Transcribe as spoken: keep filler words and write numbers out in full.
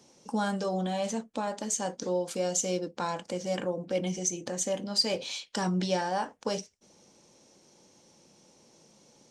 Cuando una de esas patas se atrofia, se parte, se rompe, necesita ser, no sé, cambiada, pues